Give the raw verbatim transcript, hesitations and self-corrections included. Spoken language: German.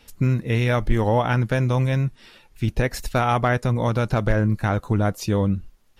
eher Büroanwendungen wie Textverarbeitung oder Tabellenkalkulation.